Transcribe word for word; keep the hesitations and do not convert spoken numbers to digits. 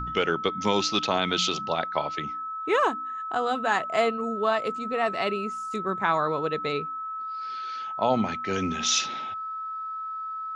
bitter, but most of the time it's just black coffee. Yeah, I love that. And what if you could have any superpower, what would it be? Oh my goodness.